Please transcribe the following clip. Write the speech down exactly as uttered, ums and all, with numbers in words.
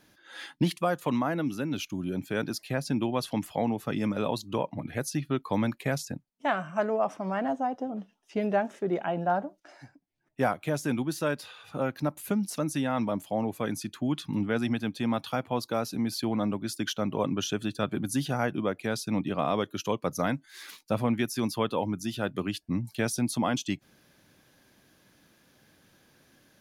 Nicht weit von meinem Sendestudio entfernt ist Kerstin Dobers vom Fraunhofer I M L aus Dortmund. Herzlich willkommen, Kerstin. Ja, hallo auch von meiner Seite und vielen Dank für die Einladung. Ja, Kerstin, du bist seit äh, knapp fünfundzwanzig Jahren beim Fraunhofer Institut und wer sich mit dem Thema Treibhausgasemissionen an Logistikstandorten beschäftigt hat, wird mit Sicherheit über Kerstin und ihre Arbeit gestolpert sein. Davon wird sie uns heute auch mit Sicherheit berichten. Kerstin, zum Einstieg.